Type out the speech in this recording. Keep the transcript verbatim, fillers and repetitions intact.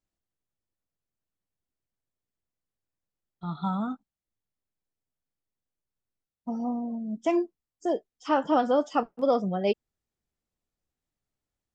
啊哈，哦，这样这他他们说差不多什么类